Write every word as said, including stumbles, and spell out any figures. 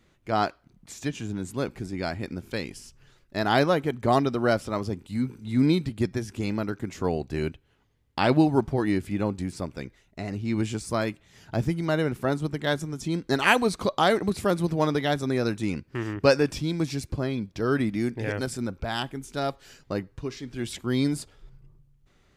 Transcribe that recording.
got stitches in his lip because he got hit in the face. And I like had gone to the refs and I was like, you you need to get this game under control, dude. I will report you if you don't do something. And he was just like, I think he might have been friends with the guys on the team. And I was cl- I was friends with one of the guys on the other team. Mm-hmm. But the team was just playing dirty, dude. Yeah. Hitting us in the back and stuff, like pushing through screens.